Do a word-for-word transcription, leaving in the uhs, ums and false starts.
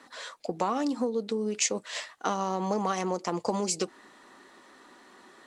Кубань голодуючу. Ми маємо там комусь допомогти.